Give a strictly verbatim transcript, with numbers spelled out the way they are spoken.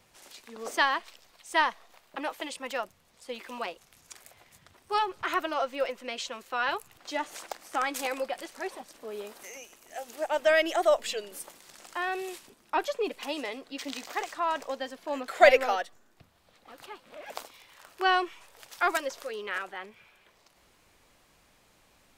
Sir, sir, I'm not finished my job, so you can wait. Well, I have a lot of your information on file. Just sign here and we'll get this processed for you. Uh, are there any other options? Um, I'll just need a payment. You can do credit card or there's a form of credit payroll. card. Okay. Well, I'll run this for you now then.